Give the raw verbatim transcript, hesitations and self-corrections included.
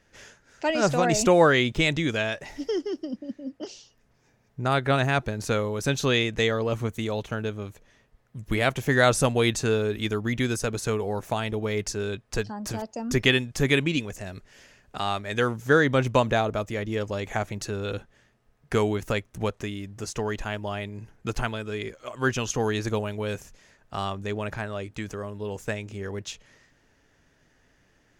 Funny uh, story. Funny story. Can't do that. Not going to happen. So essentially they are left with the alternative of we have to figure out some way to either redo this episode or find a way to to Contact to, him. to get in to get a meeting with him. Um, and they're very much bummed out about the idea of like having to go with like what the, the story timeline, the timeline of the original story is going with. Um, they want to kind of like do their own little thing here, which